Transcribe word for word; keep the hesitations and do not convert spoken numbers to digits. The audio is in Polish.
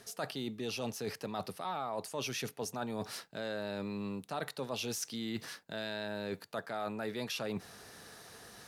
Z takich bieżących tematów, a otworzył się w Poznaniu e, targ towarzyski, e, taka największa im